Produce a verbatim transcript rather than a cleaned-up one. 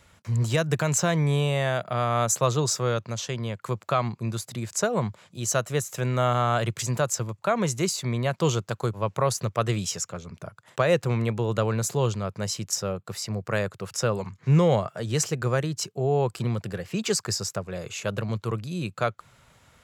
Я до конца не э, сложил свое отношение к вебкам-индустрии в целом, и, соответственно, репрезентация вебкама здесь у меня тоже такой вопрос на подвисе, скажем так. Поэтому мне было довольно сложно относиться ко всему проекту в целом. Но если говорить о кинематографической составляющей, о драматургии, как